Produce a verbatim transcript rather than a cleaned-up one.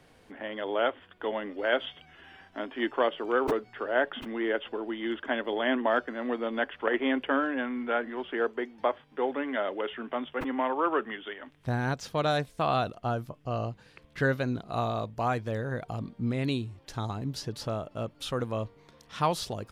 hang a left going west until you cross the railroad tracks, and we that's where we use kind of a landmark, and then we're the next right-hand turn, and uh, you'll see our big buff building, uh, Western Pennsylvania Model Railroad Museum. That's what I thought. I've uh, driven uh, by there um, many times. It's a, a sort of a house-like